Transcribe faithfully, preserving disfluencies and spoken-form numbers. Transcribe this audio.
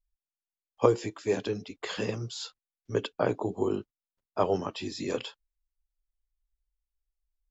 Häufig werden die Cremes mit Alkohol aromatisiert.